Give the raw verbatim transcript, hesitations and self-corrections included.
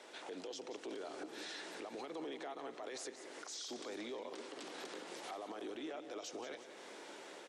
en dos oportunidades. La mujer dominicana me parece superior a la mayoría de las mujeres